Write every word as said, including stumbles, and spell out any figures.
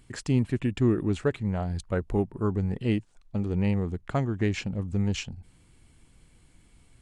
sixteen fifty-two it was recognized by Pope Urban the eighth under the name of the Congregation of the Mission.